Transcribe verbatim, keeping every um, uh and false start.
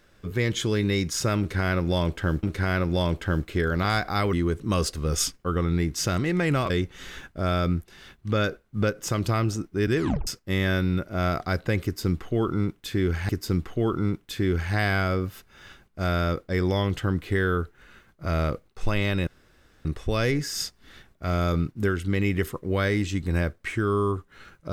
eventually need some kind of long-term kind of long-term care. And I, I would agree with most of us are going to need some. It may not be, um, but but sometimes it is. And uh, I think it's important to ha- it's important to have uh, a long-term care uh, plan in, in place. Um, there's many different ways you can have pure